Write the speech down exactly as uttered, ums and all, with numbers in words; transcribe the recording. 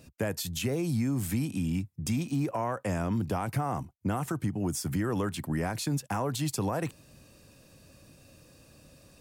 That's J U V E D E R M dot com. Not for people with severe allergic reactions, allergies to lidocaine.